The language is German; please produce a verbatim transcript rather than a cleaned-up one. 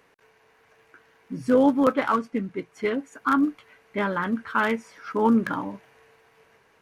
So wurde aus dem Bezirksamt der Landkreis Schongau.